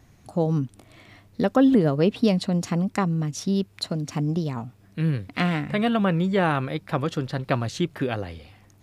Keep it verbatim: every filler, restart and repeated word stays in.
คมแล้วก็เหลือไว้เพียงชนชั้นกรรมอาชีพชนชั้นเดียวอืมอ่าถ้างั้นเรามานิยามไอ้คำว่าชนชั้นกรรมอาชีพคืออะไร